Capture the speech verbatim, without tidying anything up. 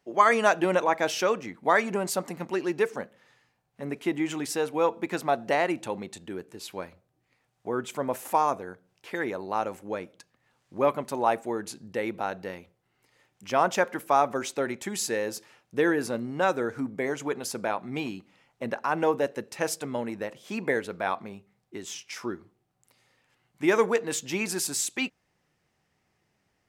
Why are you not doing it like I showed you? Why are you doing something completely different? And the kid usually says, well, because my daddy told me to do it this way. Words from a father carry a lot of weight. Welcome to Life Words Day by Day. John chapter five verse thirty-two says, there is another who bears witness about me, and I know that the testimony that he bears about me is true. The other witness Jesus is speaking